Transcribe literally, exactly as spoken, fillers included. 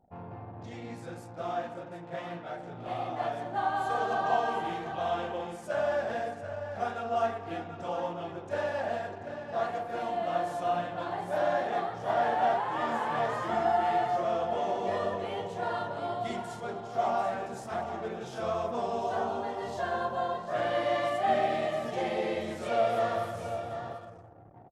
Jesus died but then came back to life. So the Holy Bible says, kinda like in Dawn of the Dead, like a film by Simon Pegg. Try that business, you'll be in trouble. Geeks would try to smack you with a shovel.